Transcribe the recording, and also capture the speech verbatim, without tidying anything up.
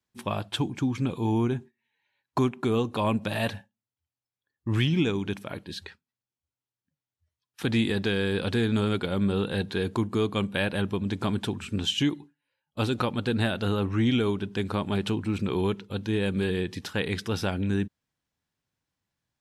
fra to tusind og otte, Good Girl Gone Bad, Reloaded faktisk. Fordi at, øh, og det er noget at gøre med, at uh, Good Girl Gone Bad albumet, det kom i to tusind og syv, og så kommer den her, der hedder Reloaded, den kommer i to tusind og otte, og det er med de tre ekstra sange nede i